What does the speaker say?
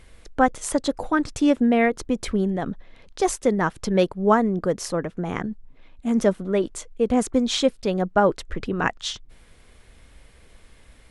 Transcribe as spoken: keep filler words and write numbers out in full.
but such a quantity of merit between them, just enough to make one good sort of man, and of late it has been shifting about pretty much.